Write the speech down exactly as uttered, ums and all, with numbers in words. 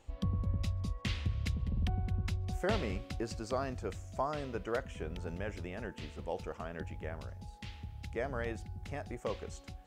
Fermi is designed to find the directions and measure the energies of ultra-high energy gamma rays. Gamma rays can't be focused.